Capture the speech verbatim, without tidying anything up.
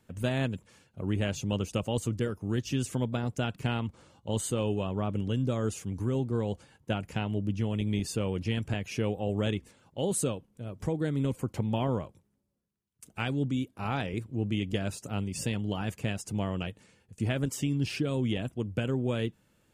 that, uh, rehash some other stuff. Also, Derek Riches from About dot com. Also, uh, Robin Lindars from Grill Girl dot com will be joining me. So a jam-packed show already. Also, uh, programming note for tomorrow. I will be I will be a guest on the Sam Livecast tomorrow night. If you haven't seen the show yet, what better way